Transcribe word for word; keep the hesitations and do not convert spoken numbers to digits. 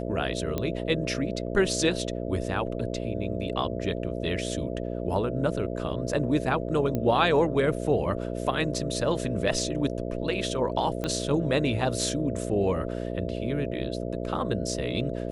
rise early, entreat, persist, without attaining the object of their suit, while another comes, and without knowing why or wherefore, finds himself invested with the place or office so many have sued for. And here it is that the common saying,